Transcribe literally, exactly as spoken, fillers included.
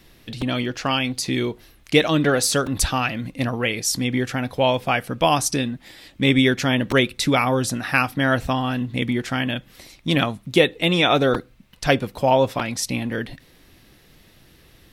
You know, you're trying to get under a certain time in a race. Maybe you're trying to qualify for Boston. Maybe you're trying to break two hours in the half marathon. Maybe you're trying to, you know, get any other type of qualifying standard.